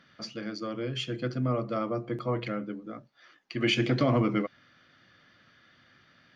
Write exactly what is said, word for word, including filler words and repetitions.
فصل هزاره شرکت مرا دعوت به کار کرده بودند که به شرکت آنها بپیوندم.